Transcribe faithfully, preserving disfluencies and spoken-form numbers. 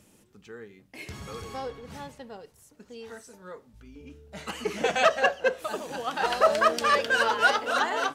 The jury voted. Vote. Tell us the votes, please. This person wrote B. What? Oh my god. What?